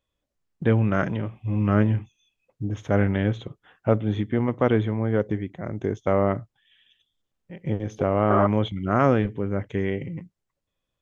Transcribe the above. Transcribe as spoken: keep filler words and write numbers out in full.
de un año, un año de estar en esto. Al principio me pareció muy gratificante, estaba, eh, estaba emocionado y pues a que